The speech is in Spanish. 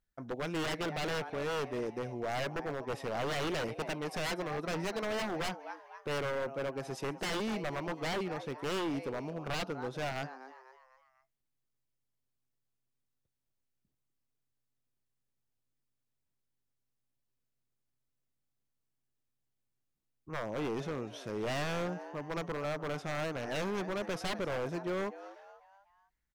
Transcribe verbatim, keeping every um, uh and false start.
Tampoco es la idea que el Vale después de, de, de jugar como que se vaya ahí, la idea es que también se vaya con nosotros, dice que no vaya a jugar, pero pero que se sienta ahí, mamamos gallo y no sé qué, y tomamos un rato, entonces ajá. No, oye, eso sería, no pone problema por esa vaina, él se pone pesado, pero a veces yo